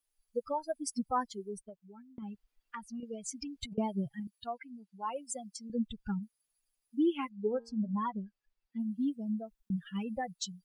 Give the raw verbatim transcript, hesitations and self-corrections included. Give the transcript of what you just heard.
The cause of his departure was that one night, as we were sitting together and talking of wives and children to come, we had words on the matter, and we went off in high dudgeon.